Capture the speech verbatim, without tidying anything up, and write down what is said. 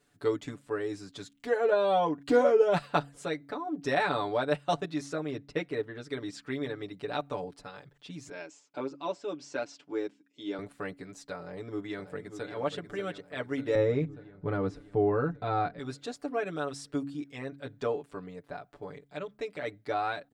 go-to phrase is just, get out, get out. It's like, calm down. Why the hell did you sell me a ticket if you're just going to be screaming at me to get out the whole time? Jesus. I was also obsessed with Young Frankenstein, the movie Young Frankenstein. I watched it pretty much every day when I was four. Uh, it was just the right amount of spooky and adult for me at that point. I don't think I got